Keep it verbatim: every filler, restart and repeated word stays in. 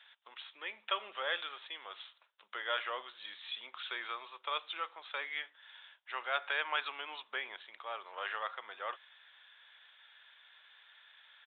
Não precisa nem tão velhos assim, mas tu pegar jogos de cinco, seis anos atrás, tu já consegue jogar até mais ou menos bem, assim, claro, não vai jogar com a melhor.